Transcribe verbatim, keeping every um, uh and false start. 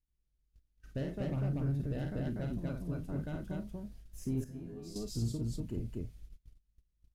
Später behandelte Werke die Gattung C. Subg.